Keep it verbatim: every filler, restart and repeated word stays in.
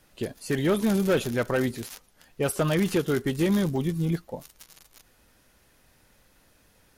Серьезная задача для правительств, и остановить эту эпидемию будет нелегко.